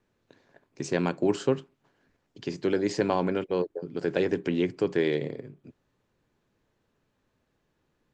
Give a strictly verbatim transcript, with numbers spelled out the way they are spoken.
que se llama Cursor, y que si tú le dices más o menos lo- los detalles del proyecto, te,